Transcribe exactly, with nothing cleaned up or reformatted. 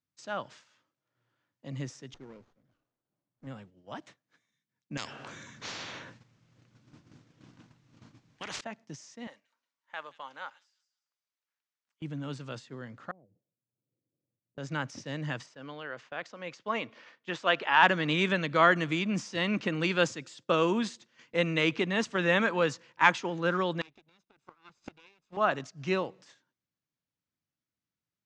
self in his situation. And you're like, what? No. What effect does sin have upon us? Even those of us who are in Christ. Does not sin have similar effects? Let me explain. Just like Adam and Eve in the Garden of Eden, sin can leave us exposed in nakedness. For them, it was actual literal nakedness. But for us today, it's what? It's guilt.